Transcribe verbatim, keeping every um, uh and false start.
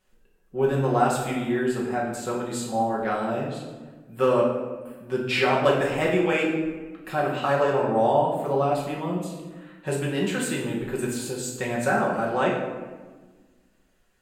within the last few years of having so many smaller guys, the the job, like the heavyweight kind of highlight on Raw for the last few months has been interesting to me because it just stands out. I like